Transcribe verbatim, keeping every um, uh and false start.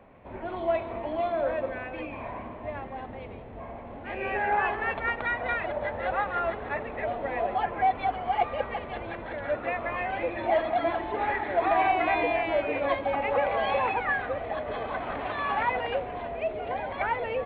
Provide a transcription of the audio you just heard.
Little like blur of the speed. Yeah, well, maybe. Run, run, run, run, run, run! Uh-oh, I think that was Riley. What ran the other way? Was that Riley? Oh, Riley! Riley! Riley!